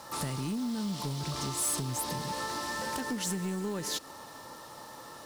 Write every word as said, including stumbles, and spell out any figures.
в старинном городе Суздале. Так уж завелось,